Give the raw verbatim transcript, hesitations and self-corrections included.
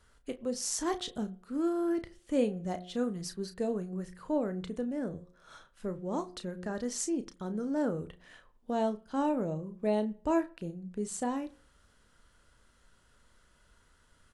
It was such a good thing that Jonas was going with corn to the mill, for Walter got a seat on the load, while Caro ran barking beside